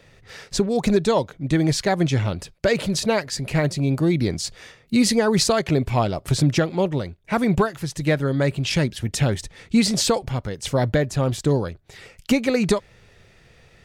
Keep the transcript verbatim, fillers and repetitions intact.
So walking the dog and doing a scavenger hunt, baking snacks and counting ingredients, using our recycling pile-up for some junk modelling, having breakfast together and making shapes with toast, using sock puppets for our bedtime story. Giggly.